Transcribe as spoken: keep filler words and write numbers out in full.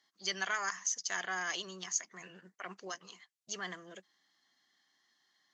general lah secara ininya segmen perempuannya. Gimana menurut?